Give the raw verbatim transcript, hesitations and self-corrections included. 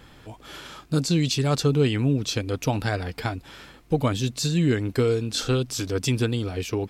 那至于其他车队以目前的状态来看，不管是资源跟车子的竞争力来说，